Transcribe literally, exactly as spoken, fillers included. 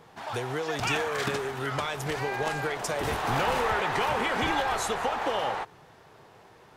They really do. It, it reminds me of what one great tight end. Nowhere to go here. He lost the football.